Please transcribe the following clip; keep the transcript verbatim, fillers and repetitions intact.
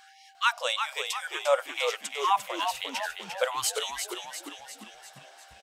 Luckily, you get two notifications off for this feature, but it will still be cool.